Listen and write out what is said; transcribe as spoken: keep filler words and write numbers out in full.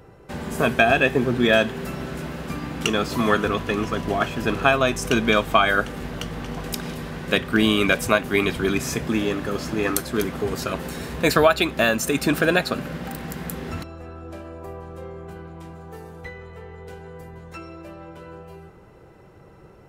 It's not bad. I think once we add, you know, some more little things like washes and highlights to the Balefire, that green that's not green is really sickly and ghostly and looks really cool. So thanks for watching, and stay tuned for the next one.